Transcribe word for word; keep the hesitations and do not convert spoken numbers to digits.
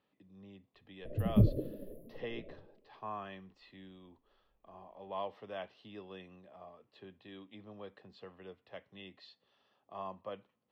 need to be addressed, take time to uh, allow for that healing uh, to do, even with conservative techniques. Um, but